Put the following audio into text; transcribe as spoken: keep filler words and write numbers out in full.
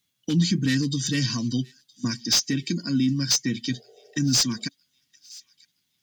Ongebreidelde vrijhandel maakt de sterken alleen maar sterker en de zwakken.